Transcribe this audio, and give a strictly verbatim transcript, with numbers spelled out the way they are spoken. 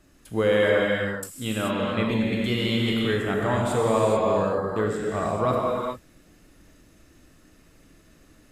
where, you know, maybe in the beginning your career's not going so well, or there's a rough